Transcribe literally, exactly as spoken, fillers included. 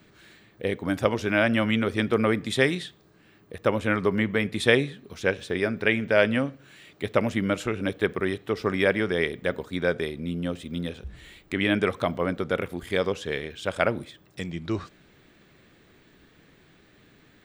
Eh, comenzamos en el año mil novecientos noventa y seis, estamos en el dos mil veintiséis, o sea, serían treinta años que estamos inmersos en este proyecto solidario de, de acogida de niños y niñas que vienen de los campamentos de refugiados eh, saharauis. En Tinduf.